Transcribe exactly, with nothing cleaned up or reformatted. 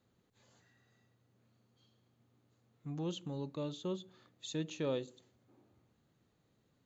босс молокосос вся часть